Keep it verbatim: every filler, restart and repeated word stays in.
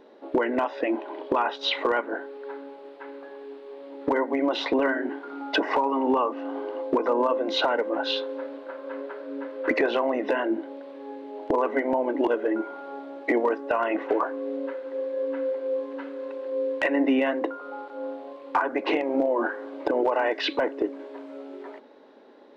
where nothing lasts forever, where we must learn to fall in love with the love inside of us, because only then will every moment living be worth dying for. And in the end, I became more than what I expected.